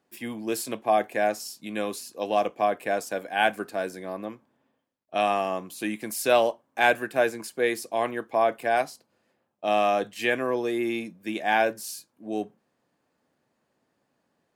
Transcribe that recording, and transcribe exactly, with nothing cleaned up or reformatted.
if you listen to podcasts, you know a lot of podcasts have advertising on them. Um, so you can sell advertising space on your podcast. Uh, generally, the ads will